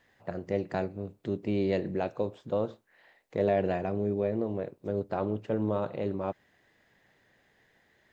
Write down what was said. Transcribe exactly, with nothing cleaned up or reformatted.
bastante el Call of Duty y el Black Ops dos, que la verdad era muy bueno, me, me gustaba mucho el, ma- el mapa